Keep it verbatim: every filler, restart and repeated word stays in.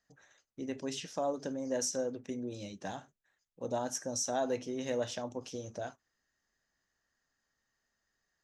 E depois te falo também dessa do pinguim aí, tá? Vou dar uma descansada aqui, relaxar um pouquinho, tá?